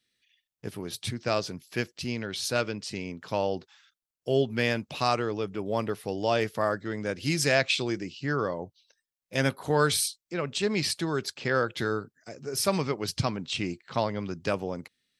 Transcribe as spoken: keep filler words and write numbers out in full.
if it was two thousand fifteen or seventeen, called Old Man Potter Lived a Wonderful Life, arguing that he's actually the hero. And of course, you know, Jimmy Stewart's character, some of it was tongue in cheek, calling him the devil. And